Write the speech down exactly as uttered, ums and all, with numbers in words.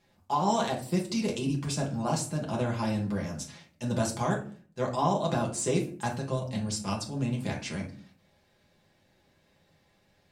all at fifty to eighty percent less than other high-end brands. And the best part? They're all about safe, ethical, and responsible manufacturing.